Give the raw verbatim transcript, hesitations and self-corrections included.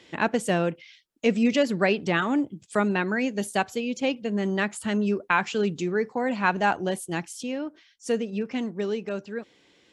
episode, if you just write down from memory the steps that you take, then the next time you actually do record, have that list next to you so that you can really go through.